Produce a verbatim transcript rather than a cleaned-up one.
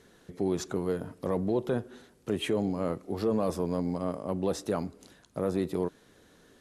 Поисковые работы, причем уже названным областям развития